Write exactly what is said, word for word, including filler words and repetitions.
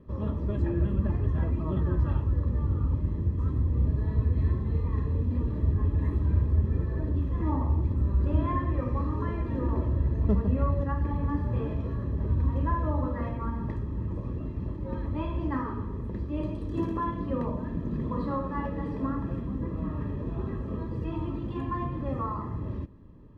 多少那么大的沙，放了多少？ジェイアール 横浜駅をご利用くださいましてありがとうございます。便利な指定席券売機をご紹介いたします。指定席券売機では